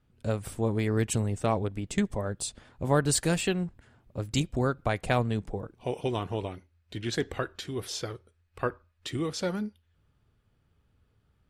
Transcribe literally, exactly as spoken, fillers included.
of what we originally thought would be two parts of our discussion of Deep Work by Cal Newport. Hold, hold on, hold on. Did you say part two of seven? Part two of seven?